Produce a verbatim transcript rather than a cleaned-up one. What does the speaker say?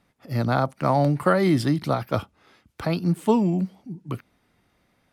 and I've gone crazy like a painting fool